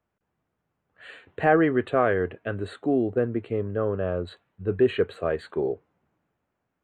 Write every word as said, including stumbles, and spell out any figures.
Parry retired and the school then became known as the Bishops High School.